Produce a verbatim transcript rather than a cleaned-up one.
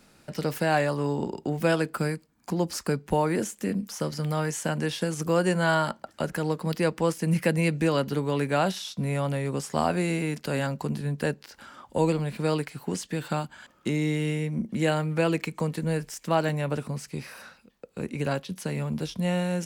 trofeja jel, u, u velikoj klupskoj povijesti, s obzirom na ovih sedamdeset šest godina, od kad Lokomotiva postoji, nikad nije bila drugoligaš, ni ona u Jugoslaviji, to je jedan kontinuitet ogromnih velikih uspjeha i jedan veliki kontinuitet stvaranja vrhunskih igračica i ondašnje